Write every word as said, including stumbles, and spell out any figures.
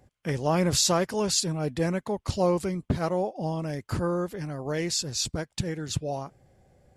A line of cyclists in identical clothing pedal on a curve in a race as spectators watch.